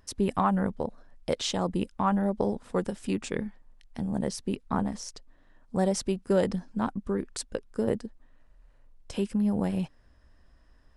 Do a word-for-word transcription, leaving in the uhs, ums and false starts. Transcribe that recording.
Let's be honorable. It shall be honorable for the future. And let us be honest. Let us be good, not brutes, but good. Take me away.